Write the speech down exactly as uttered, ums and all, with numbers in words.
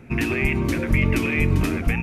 Delayed, gonna be delayed. I've been